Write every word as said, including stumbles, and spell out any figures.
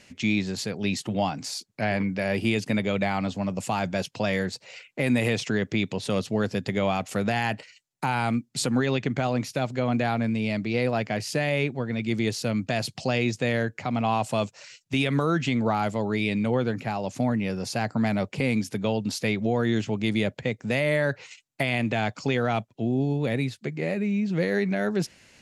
Jesus at least once. And uh, he is going to go down as one of the five best players in the history of people. So it's worth it to go out for that. Um, some really compelling stuff going down in the N B A. Like I say, we're going to give you some best plays there coming off of the emerging rivalry in Northern California, the Sacramento Kings, the Golden State Warriors. We'll give you a pick there and uh, clear up. Ooh, Eddie Spaghetti's very nervous.